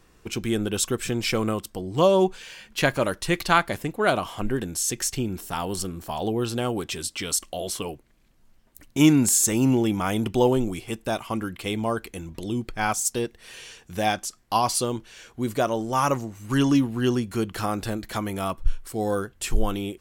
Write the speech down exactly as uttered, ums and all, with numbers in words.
which will be in the description show notes below. Check out our TikTok. I think we're at one hundred sixteen thousand followers now, which is just also insanely mind-blowing. We hit that one hundred K mark and blew past it. That's awesome. We've got a lot of really, really good content coming up for twenty